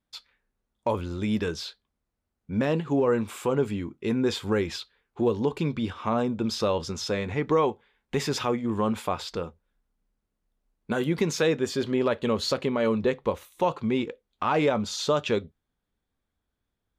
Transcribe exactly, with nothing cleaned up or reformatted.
of leaders. Men who are in front of you in this race, who are looking behind themselves and saying, hey bro, this is how you run faster. Now you can say this is me like, you know, sucking my own dick, but fuck me, I am such a